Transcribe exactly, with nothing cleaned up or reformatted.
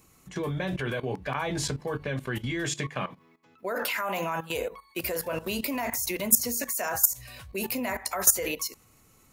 to a mentor that will guide and support them for years to come. We're counting on you, because when we connect students to success, we connect our city to